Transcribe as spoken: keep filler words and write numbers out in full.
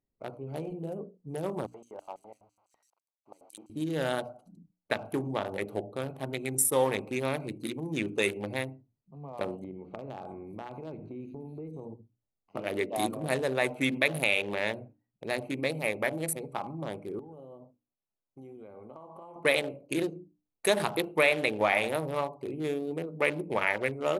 Bạn thấy nếu nếu mà bây giờ nha, mà chỉ, ơ, tập trung vào nghệ thuật á, tham gia game show này kia thôi á thì chỉ muốn nhiều tiền mà ha, Đúng rồi. cần gì mà phải làm ba cái đó làm chi cũng hông biết luôn. Hoặc là giờ chị Cam cũng có thể lên livestream bán hàng mà, livestream bán hàng, bán mấy sản phẩm mà, kiểu, ơ, như là nó có brand, kiểu, kết hợp cái brand đàng hoàng á, hiểu hông? Kiểu như mấy brand nước ngoài, brand lớn